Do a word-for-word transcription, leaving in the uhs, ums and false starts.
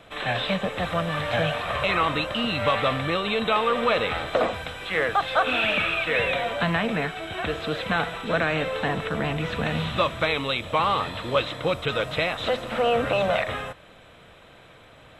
Uh, yeah, that, that one more, too. Uh, and on the eve of the million-dollar wedding. Cheers. Cheers. A nightmare. This was not what I had planned for Randy's wedding. The family bond was put to the test. Just please be there.